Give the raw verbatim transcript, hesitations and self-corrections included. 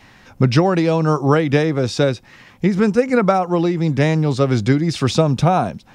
Majority owner Ray Davis says he's been thinking about relieving Daniels of his duties for some time.